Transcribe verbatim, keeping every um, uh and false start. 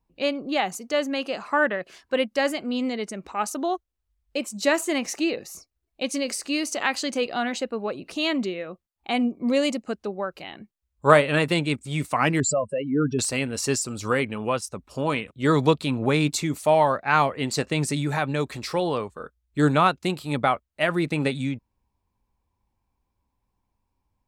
And yes, it does make it harder, but it doesn't mean that it's impossible. It's just an excuse. It's an excuse to actually take ownership of what you can do and really to put the work in. Right. And I think if you find yourself that you're just saying the system's rigged and what's the point, you're looking way too far out into things that you have no control over. You're not thinking about everything that you